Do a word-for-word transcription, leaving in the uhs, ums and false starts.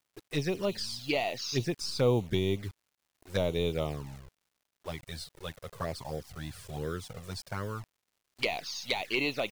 Is it like yes? Is it so big that it um like is like across all three floors of this tower? Yes, yeah, it is like